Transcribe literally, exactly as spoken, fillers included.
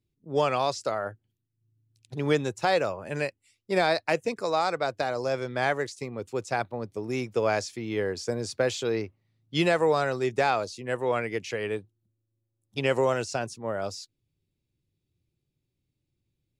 one All-Star and you win the title. And, it, you know, I, I think a lot about that eleven Mavericks team with what's happened with the league the last few years. And especially, you never want to leave Dallas. You never want to get traded. You never want to sign somewhere else.